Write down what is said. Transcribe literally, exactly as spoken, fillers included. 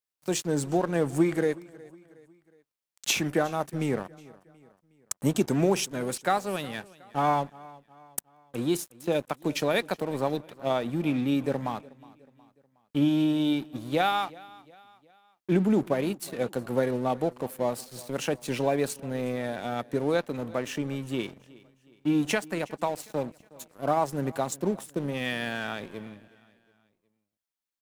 Восточная сборная выиграет чемпионат мира. Никита, мощное высказывание. Есть такой человек, которого зовут Юрий Лейдерман. И я люблю парить, как говорил Набоков, совершать тяжеловесные пируэты над большими идеями. И часто я пытался разными конструкциями